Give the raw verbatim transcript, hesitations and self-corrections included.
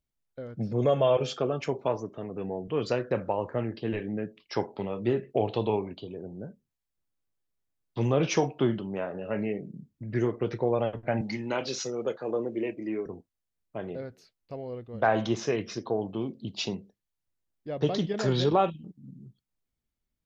Evet. Buna maruz kalan çok fazla tanıdığım oldu. Özellikle Balkan ülkelerinde çok buna, bir Orta Doğu ülkelerinde. Bunları çok duydum yani. Hani bürokratik olarak hani günlerce sınırda kalanı bile biliyorum. Hani Evet. Tam olarak öyle. belgesi eksik olduğu için. Ya ben Peki genelde tırcılar